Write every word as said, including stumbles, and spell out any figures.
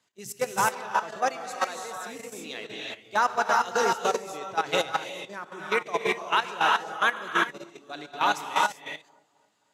इसके लास्ट पटवारी में सवाल आए थे, सीट में नहीं आए थे। क्या पता अगर इस बार भी देता है। मैं आपको ये टॉपिक आज रात आठ बजे वाली क्लास में